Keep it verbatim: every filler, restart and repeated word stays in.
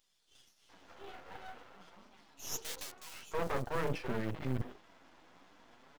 Что такое червяки?